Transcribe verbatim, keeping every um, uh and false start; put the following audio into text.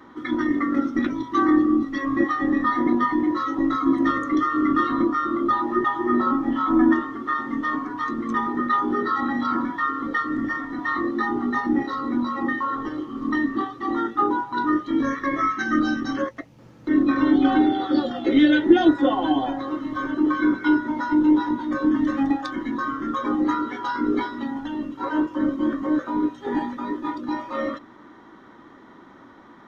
Y el aplauso.